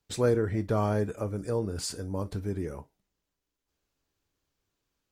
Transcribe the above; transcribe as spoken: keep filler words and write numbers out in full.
Years later he died of an illness in Montevideo.